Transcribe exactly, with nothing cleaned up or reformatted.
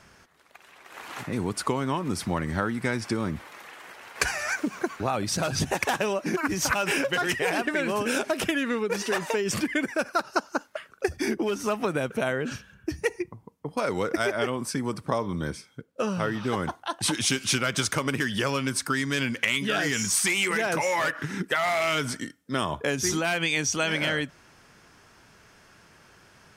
Hey, what's going on this morning? How are you guys doing? Wow, you sound, you sound very happy. Even, well, I can't even with a straight face, dude. What's up with that, Paris? What? What? I, I don't see what the problem is. How are you doing? Should, should, should I just come in here yelling and screaming and angry yes. and see you yes. in court? God, no. And see? slamming and slamming yeah. everything.